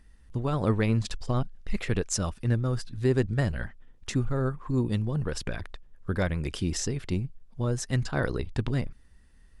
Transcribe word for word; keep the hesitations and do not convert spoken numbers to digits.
The well-arranged plot pictured itself in a most vivid manner to her who, in one respect, regarding the key's safety, was entirely to blame.